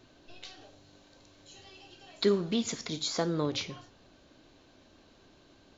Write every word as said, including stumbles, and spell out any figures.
ты убийца в три часа ночи